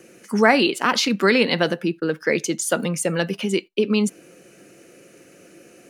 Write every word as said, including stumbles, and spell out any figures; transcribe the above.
great. It's actually brilliant if other people have created something similar, because it, it means